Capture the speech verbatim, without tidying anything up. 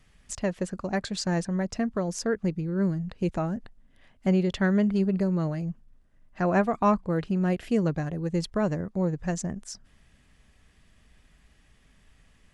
must have physical exercise or my temper will certainly be ruined, he thought, and he determined he would go mowing, however awkward he might feel about it with his brother or the peasants.